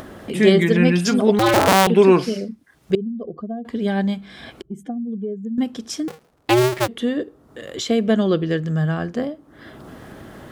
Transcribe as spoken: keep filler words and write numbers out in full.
Bütün gününüzü bunlar doldurur. Benim de o kadar kır yani İstanbul'u gezdirmek için en kötü şey ben olabilirdim herhalde.